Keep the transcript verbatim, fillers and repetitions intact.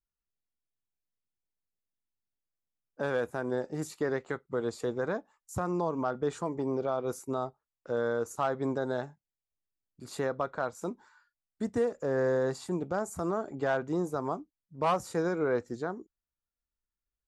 Evet, hani hiç gerek yok böyle şeylere. Sen normal beş on bin lira arasına e, sahibinde ne şeye bakarsın. Bir de e, şimdi ben sana geldiğin zaman bazı şeyler öğreteceğim.